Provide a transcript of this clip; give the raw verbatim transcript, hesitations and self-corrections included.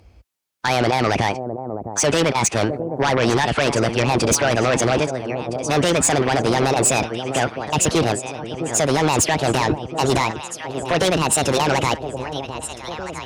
I am an Amalekite. So David asked him, why were you not afraid to lift your hand to destroy the Lord's anointed? And David summoned one of the young men and said, go, execute him. So the young man struck him down, and he died. For David had said to the Amalekite,